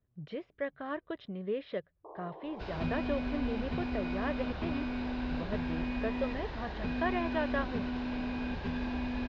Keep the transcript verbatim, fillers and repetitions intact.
जिस प्रकार कुछ निवेशक काफी ज्यादा जोखिम लेने को तैयार रहते हैं, वह देखकर तो मैं भौंचक्का रह जाता हूँ।